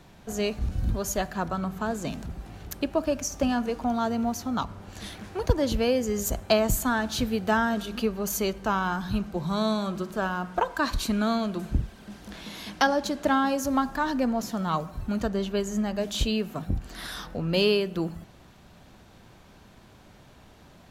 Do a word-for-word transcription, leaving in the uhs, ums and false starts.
fazer, você acaba não fazendo. E por que isso tem a ver com o lado emocional? Muitas das vezes, essa atividade que você está empurrando, está procrastinando, ela te traz uma carga emocional, muitas das vezes negativa. O medo,